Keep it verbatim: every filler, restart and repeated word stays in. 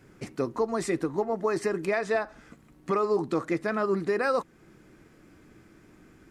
Esto, ¿cómo es esto? ¿Cómo puede ser que haya productos que están adulterados?